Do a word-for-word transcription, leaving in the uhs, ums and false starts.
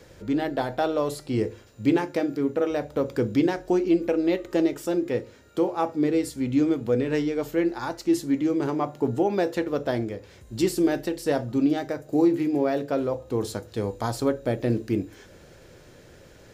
बिना data loss किए, बिना कंप्यूटर लैपटॉप के, बिना कोई इंटरनेट कनेक्शन के, तो आप मेरे इस वीडियो में बने रहिएगा फ्रेंड। आज की इस वीडियो में हम आपको वो मेथड बताएंगे जिस मेथड से आप दुनिया का कोई भी मोबाइल का लॉक तोड़ सकते हो, पासवर्ड, पैटर्न, पिन।